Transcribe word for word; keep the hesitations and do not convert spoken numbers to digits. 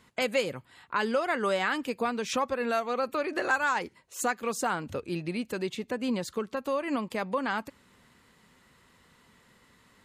È vero, allora lo è anche quando scioperano i lavoratori della RAI. Sacrosanto il diritto dei cittadini ascoltatori nonché abbonati